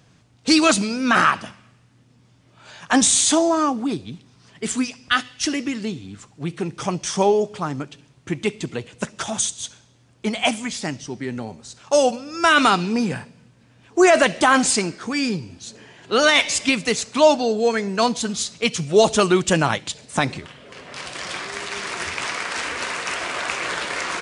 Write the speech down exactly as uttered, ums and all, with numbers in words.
He was mad. And so are we if we actually believe we can control climate predictably. The costs in every sense will be enormous. Oh, mamma mia! We are the dancing queens. Let's give this global warming nonsense its Waterloo tonight. Thank you.